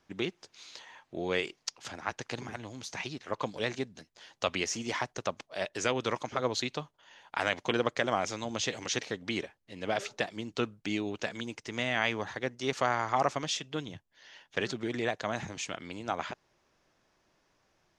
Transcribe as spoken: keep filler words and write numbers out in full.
البيت. و فانا قعدت اتكلم معاه ان هو مستحيل، رقم قليل جدا. طب يا سيدي حتى طب زود الرقم حاجه بسيطه. انا كل ده بتكلم على اساس ان هم هم شركه كبيره، ان بقى في تامين طبي وتامين اجتماعي والحاجات دي، فهعرف امشي الدنيا. فلقيته بيقول لي لا كمان احنا مش مأمنين على حد